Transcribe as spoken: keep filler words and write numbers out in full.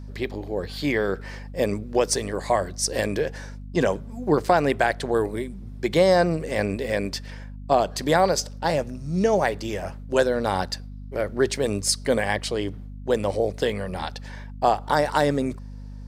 people who are here and what's in your hearts. And, uh, you know, we're finally back to where we began. And, and uh, to be honest, I have no idea whether or not uh, Richmond's going to actually win the whole thing or not. Uh, I, I am in